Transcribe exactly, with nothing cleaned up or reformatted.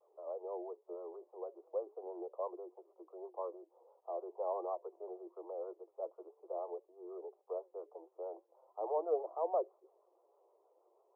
Uh, I know with the recent legislation and the accommodations with the Green Party, uh, there's now an opportunity for mayors, et cetera, to sit down with you and express their concerns. I'm wondering how much